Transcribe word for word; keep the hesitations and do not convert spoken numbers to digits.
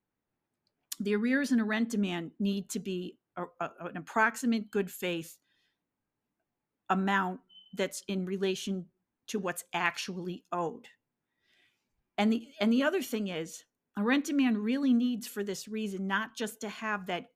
the arrears in a rent demand need to be a, a, an approximate good faith amount that's in relation to what's actually owed. And the and the other thing is, a rent demand really needs, for this reason, not just to have that